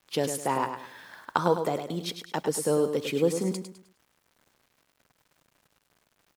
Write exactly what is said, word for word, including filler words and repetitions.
just that. I hope that each episode that you listen to